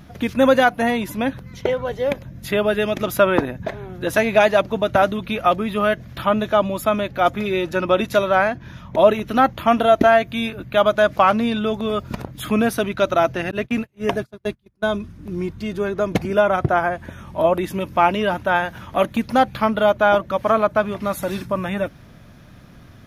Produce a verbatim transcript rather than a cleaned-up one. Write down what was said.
कितने बजे आते हैं इसमें? छह बजे। छह बजे मतलब सवेरे। जैसा कि गाइज आपको बता दूं कि अभी जो है ठंड का मौसम है, काफी जनवरी चल रहा है और इतना ठंड रहता है कि क्या बताए, पानी लोग छूने से भी कतराते हैं। लेकिन ये देख सकते हैं कितना मिट्टी जो एकदम गीला रहता है और इसमें पानी रहता है और कितना ठंड रहता है और कपड़ा लता भी उतना शरीर पर नहीं रखता।